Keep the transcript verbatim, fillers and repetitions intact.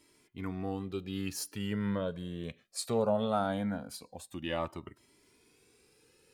in un mondo di Steam, di store online, ho studiato perché